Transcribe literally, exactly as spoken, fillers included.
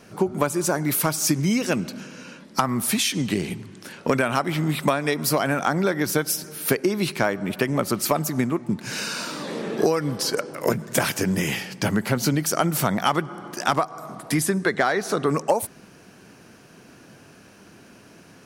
Gucken, was ist eigentlich faszinierend am Fischen gehen? Und dann habe ich mich mal neben so einen Angler gesetzt für Ewigkeiten, ich denke mal so zwanzig Minuten. Und, und dachte, nee, damit kannst du nichts anfangen. Aber, aber die sind begeistert und oft